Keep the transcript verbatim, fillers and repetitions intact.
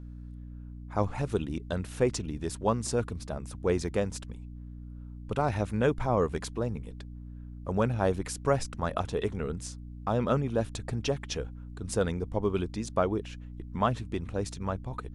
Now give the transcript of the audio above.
How heavily and fatally this one circumstance weighs against me, but I have no power of explaining it, and when I have expressed my utter ignorance, I am only left to conjecture concerning the probabilities by which it might have been placed in my pocket.